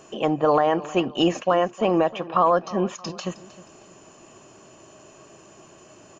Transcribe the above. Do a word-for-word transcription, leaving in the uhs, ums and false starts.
in the Lansing, East Lansing Metropolitan Statistical